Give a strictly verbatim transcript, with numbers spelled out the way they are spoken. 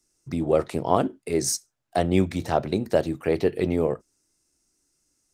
be working on is a new GitHub link that you created in your